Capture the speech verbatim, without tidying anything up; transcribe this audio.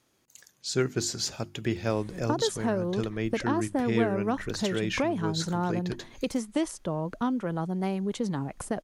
Services had to be held elsewhere hold until a major repair and restoration was completed. It is this dog under another name which is now accepted.